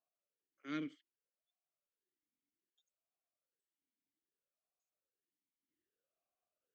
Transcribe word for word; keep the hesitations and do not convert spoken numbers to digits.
عارف.